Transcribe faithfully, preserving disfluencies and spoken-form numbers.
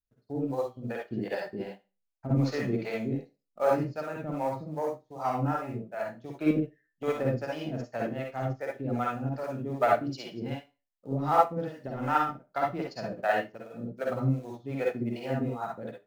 फूल बहुत सुंदर खिल जाते हैं, हम उसे देखेंगे और इस समय का मौसम बहुत सुहावना भी होता है, चूँकि जो दर्शनीय स्थल है, ख़ास करके अमरनाथ और जो बाकी चीज़ें हैं, वहाँ पर जाना काफ़ी अच्छा लगता है। मतलब हम दूसरी गतिविधियाँ भी वहाँ पर